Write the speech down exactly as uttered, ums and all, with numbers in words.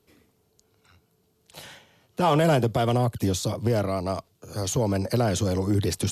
Tämä on eläintenpäivän akti, jossa vieraana Suomen eläinsuojeluyhdistys